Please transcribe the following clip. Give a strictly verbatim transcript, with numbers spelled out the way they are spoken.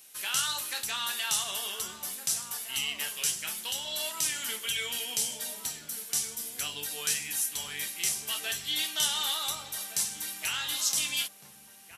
Галка Галя, имя той, которую люблю. Голубой весной из-под